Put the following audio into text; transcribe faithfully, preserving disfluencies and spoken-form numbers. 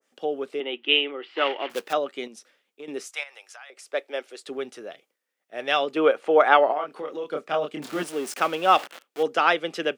pull within a game or so of the Pelicans in the standings. I expect Memphis to win today. And that'll do it for our On-Court Look of Pelicans Grizzlies. Coming up, we'll dive into the